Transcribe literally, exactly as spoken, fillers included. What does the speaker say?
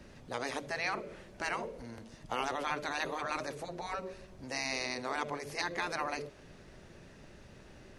la vez anterior, pero mmm, hablar de cosas de Alberto Gallego, hablar de fútbol, de novela policíaca, de novela...